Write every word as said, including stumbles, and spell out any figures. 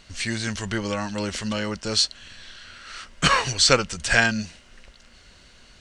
confusing for people that aren't really familiar with this. We'll set it to ten.